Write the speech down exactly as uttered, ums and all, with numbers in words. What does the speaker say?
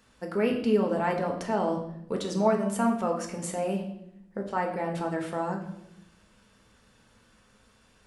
"A great deal that I don't tell, which is more than some folks can say," replied Grandfather Frog.